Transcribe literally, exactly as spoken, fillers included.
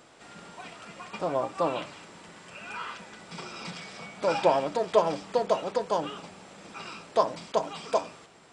Tamam tamam. Toma, toma, toma, toma, toma, toma. Toma, toma, toma.